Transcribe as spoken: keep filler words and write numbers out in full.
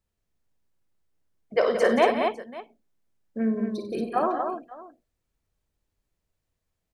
Chợ chợ nếp. Ừ, chị chị nhớ.